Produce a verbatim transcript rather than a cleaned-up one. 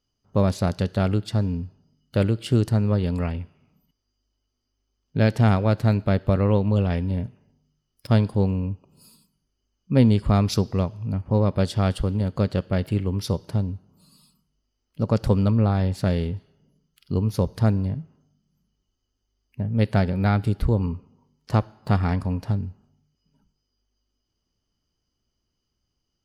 ประวัติศาสตร์จะจารึกท่านจะลึกชื่อท่านว่าอย่างไรและถ้าหากว่าท่านไปปรโลกเมื่อไหร่เนี่ยท่านคงไม่มีความสุขหรอกนะเพราะว่าประชาชนเนี่ยก็จะไปที่หลุมศพท่านแล้วก็ถมน้ำลายใส่หลุมศพท่านเนี่ยนะไม่ต่างจากน้ำที่ท่วมทับทหารของท่าน